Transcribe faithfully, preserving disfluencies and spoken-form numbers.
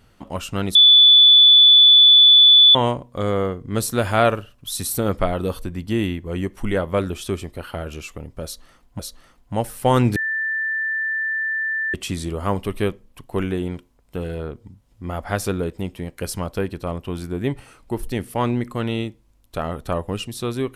آشنا نیست. ما مثل هر سیستم پرداخت دیگه‌ای با یه پولی اول داشته باشیم که خرجش کنیم. پس ما فاند چیزی رو همونطور که تو کل این مبحث لایتنینگ تو این قسمتایی که تا الان توضیح دادیم گفتیم فاند می‌کنی، تراکنش می‌سازی و